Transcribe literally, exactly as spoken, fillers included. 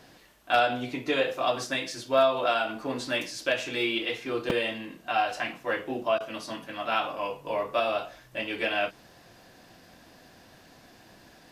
Um, you could do it for other snakes as well, um, corn snakes especially. If you're doing a tank for a ball python or something like that, or, or a boa, then you're going to